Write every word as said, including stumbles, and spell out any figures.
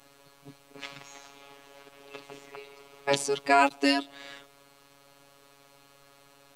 Professor Carter.